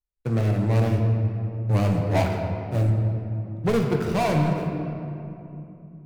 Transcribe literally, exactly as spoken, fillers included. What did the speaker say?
amount of money around the block. And what has become